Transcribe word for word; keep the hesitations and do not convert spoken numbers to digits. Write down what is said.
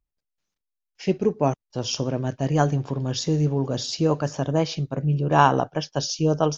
Fer propostes sobre material d'informació i divulgació que serveixin per millorar la prestació dels